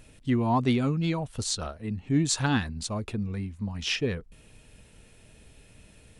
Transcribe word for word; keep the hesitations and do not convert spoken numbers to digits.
You are the only officer in whose hands I can leave my ship.